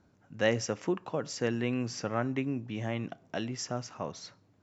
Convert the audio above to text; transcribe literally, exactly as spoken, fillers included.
there is a food court selling serunding behind Alisa's house